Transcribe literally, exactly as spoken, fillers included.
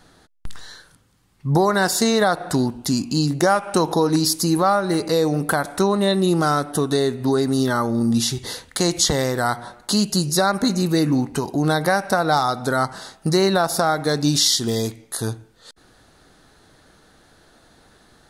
Buonasera a tutti, Il gatto con gli stivali è un cartone animato del duemilaundici che c'era Kitty Zampe di Velluto, una gatta ladra della saga di Shrek.